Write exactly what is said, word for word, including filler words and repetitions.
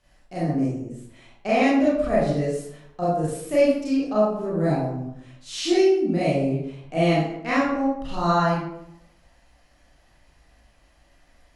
enemies and the prejudice of the safety of the realm, she made an apple pie